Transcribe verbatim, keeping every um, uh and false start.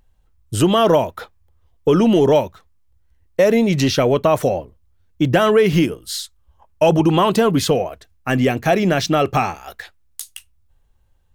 Zuma Rock, Olumo Rock, Erin Ijesha Waterfall, Idanre Hills, Obudu Mountain Resort, and Yankari National Park.